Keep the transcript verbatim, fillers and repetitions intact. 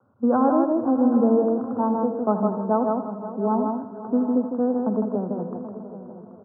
The artist has engaged classes for himself, wife, two sisters, and a servant.